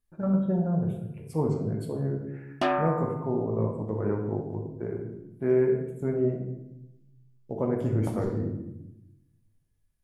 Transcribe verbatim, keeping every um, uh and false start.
坂の診断でしたっけ？そうですね。そういう、なんか不幸なことがよく起こって、で、普通にお金寄付したり、